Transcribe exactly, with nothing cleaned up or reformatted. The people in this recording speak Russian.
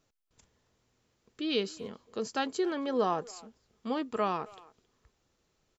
песня константина меладзе мой брат